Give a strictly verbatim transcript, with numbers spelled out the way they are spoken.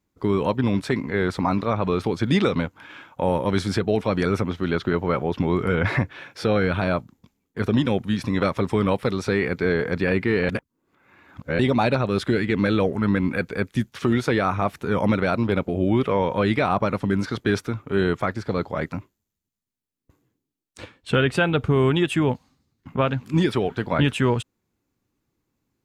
gået op i nogle ting, øh, som andre har været stort set ligeglade med. Og, og hvis vi ser bort fra, at vi alle sammen selvfølgelig er skøre på hver vores måde, øh, så øh, har jeg efter min overbevisning i hvert fald fået en opfattelse af, at, øh, at jeg ikke er... Ikke er mig, der har været skør igennem alle årene, men at, at de følelser, jeg har haft øh, om, at verden vender på hovedet, og, og ikke arbejder for menneskers bedste, øh, faktisk har været korrekte. Så Alexander på niogtyve år, var det? niogtyve år, det er korrekt. niogtyve år.